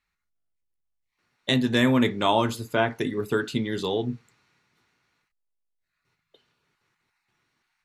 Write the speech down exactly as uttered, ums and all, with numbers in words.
And did anyone acknowledge the fact that you were thirteen years old?